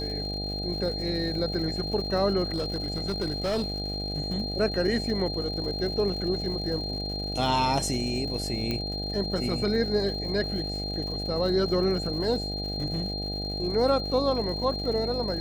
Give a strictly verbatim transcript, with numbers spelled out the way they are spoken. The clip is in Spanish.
eh, la televisión por cable, la televisión satelital. Uh-huh. Era carísimo, pero te metían todos los canales al mismo tiempo. Ah, sí, pues sí. Empezó sí. a salir Netflix, que costaba diez dólares al mes. Uh-huh. Y no era todo a lo mejor, pero era la mayoría